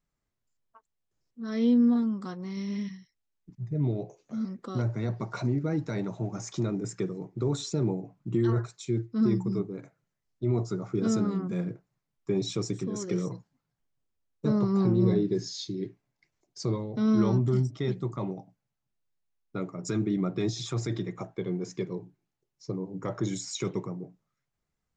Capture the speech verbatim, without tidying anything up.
ライン漫画ね。でも、なんか、なんかやっぱ紙媒体の方が好きなんですけど、どうしても留あ、学中っていうこうん、とで荷物が増やせないんうん、で、電子書籍でそうです。すけど、うやっぱん、うん、紙がいいですし、そのうん、うん、論文系確かに。とかも、なんか全部今電子書籍で買ってるんですけど、その学術書とかも。